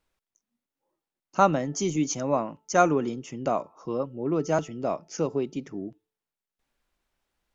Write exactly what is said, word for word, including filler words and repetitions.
他们继续前往加罗林群岛和摩洛加群岛测绘地图。